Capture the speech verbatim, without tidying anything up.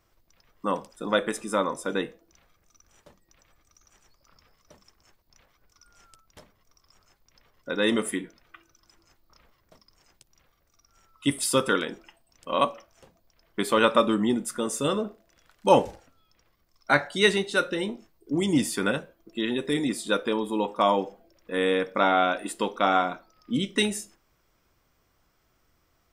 Não, você não vai pesquisar não, sai daí. Sai daí, meu filho. Keith Sutherland. Ó, o pessoal já tá dormindo, descansando. Bom, aqui a gente já tem o início, né? Aqui a gente já tem o início. Já temos o local é, para estocar itens.